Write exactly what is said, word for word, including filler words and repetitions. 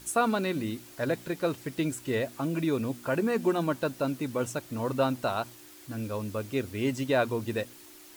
ಸಾಮಾನ್ಯಲ್ಲಿ electrical ಫಿಟ್ಟಿಂಗ್ಸ್ಗೆ ಅಂಗ್ಡಿಯೋನು ಕಡ್ಮೆ ಗುಣಮಟ್ಟದ್ ತಂತಿ ಬಳ್ಸಕ್ ನೋಡ್ದ ಅಂತ ನಂಗ್ ಅವ್ನ್ ಬಗ್ಗೆ ರೇಜಿಗೆ ಆಗೋಗಿದೆ.